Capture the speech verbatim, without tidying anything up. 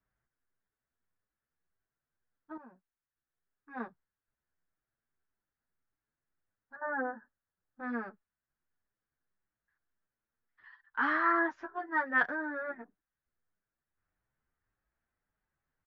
うん、うん、うん、うん。ああ、そうなんだ。うんうん。